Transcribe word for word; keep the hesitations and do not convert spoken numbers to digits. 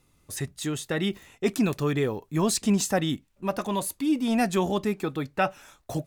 設置をしたり、駅のトイレを洋式にしたり、またこのスピーディーな情報提供といった国